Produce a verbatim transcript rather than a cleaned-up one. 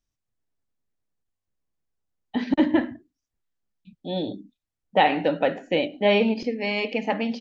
Hum. Tá, então pode ser. Daí a gente vê, quem sabe a gente